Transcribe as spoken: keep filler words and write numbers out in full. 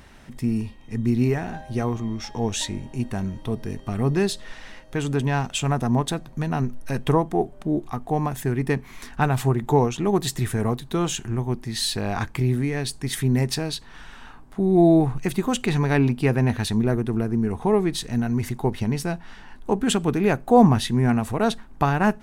τη εμπειρία για όλους όσοι ήταν τότε παρόντες, παίζοντας μια σονάτα Μότσαρτ με έναν ε, τρόπο που ακόμα θεωρείται αναφορικός λόγω της τρυφερότητος, λόγω της ε, ακρίβειας, της φινέτσας, που ευτυχώς και σε μεγάλη ηλικία δεν έχασε. Μιλάω για τον Βλαντίμιρο Χόροβιτς, έναν μυθικό πιανίστα, ο οποίος αποτελεί ακόμα σημείο αναφοράς παρά